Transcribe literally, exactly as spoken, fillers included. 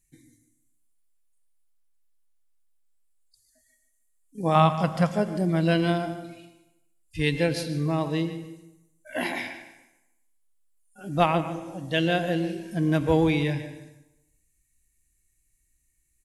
وقد تقدم لنا في درس الماضي بعض الدلائل النبوية